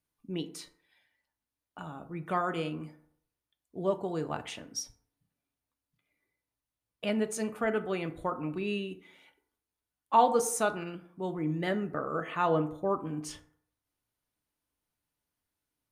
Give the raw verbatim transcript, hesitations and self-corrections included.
meet uh, regarding local elections. And it's incredibly important. We all of a sudden will remember how important